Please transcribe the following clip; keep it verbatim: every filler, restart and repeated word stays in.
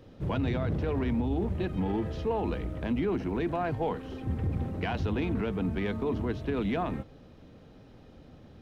When the artillery moved, it moved slowly, and usually by horse. Gasoline-driven vehicles were still young.